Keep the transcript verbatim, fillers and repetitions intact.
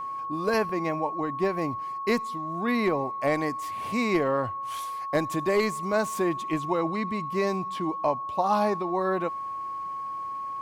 living and what we're giving, it's real and it's here. And today's message is where we begin to apply the word of